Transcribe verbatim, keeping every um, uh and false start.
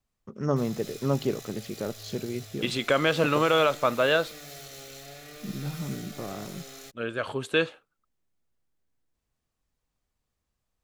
No me interesa, no quiero calificar tu servicio. ¿Y si cambias el número de las pantallas? Déjame en paz. ¿Desde ajustes?